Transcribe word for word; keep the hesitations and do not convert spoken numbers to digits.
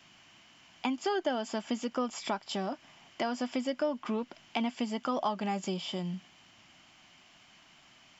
And so there was a physical structure, there was a physical group, and a physical organization.